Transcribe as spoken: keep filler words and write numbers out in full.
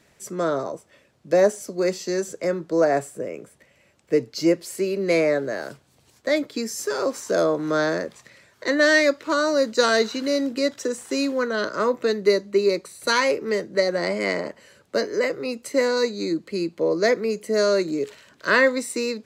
Smiles. Best wishes and blessings. The Gypsy Nana. Thank you so, so much. And I apologize. You didn't get to see when I opened it the excitement that I had. But let me tell you, people, let me tell you, I received